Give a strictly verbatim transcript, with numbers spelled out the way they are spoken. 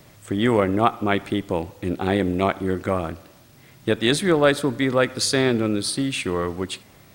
For you are not my people, and I am not your God. Yet the Israelites will be like the sand on the seashore, which